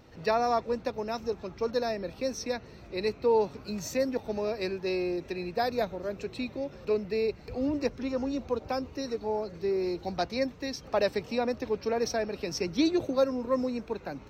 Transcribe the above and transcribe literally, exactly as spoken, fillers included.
ya daba cuenta CONAF del control de la emergencia en estos incendios como el de Trinitarias o Rancho Chico, donde hubo un despliegue muy importante de, de combatientes para efectivamente controlar esa emergencia. Y ellos jugaron un rol muy importante.